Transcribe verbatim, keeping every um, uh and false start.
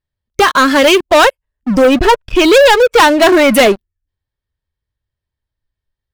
তা আহারের পর দই ভাত খেলেই আমি চাঙ্গা হয়ে যাই।